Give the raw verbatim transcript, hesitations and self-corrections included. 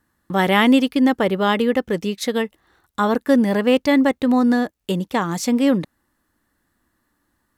വരാനിരിക്കുന്ന പരിപാടിയുടെ പ്രതീക്ഷകൾ അവർക്ക് നിറവേറ്റാൻ പറ്റുമോന്ന് എനിക്ക് ആശങ്കയുണ്ട്.